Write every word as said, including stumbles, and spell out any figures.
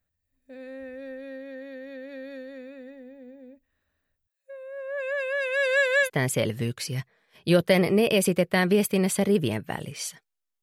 selvyyksiä, joten ne esitetään viestinnässä rivien välissä.